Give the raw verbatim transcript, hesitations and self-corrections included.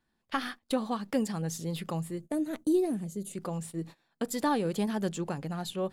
他就花更长的时间去公司，但他依然还是去公司。而直到有一天他的主管跟他说，